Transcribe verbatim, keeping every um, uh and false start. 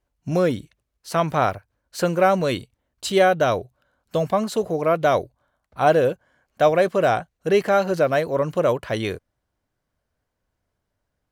मै, साम्भार, सोंग्रा मै, थिया दाउ, दंफां सौख'ग्रा दाउ आरो दावराइफोरा रैखा होजानाय अरनफोराव थायो।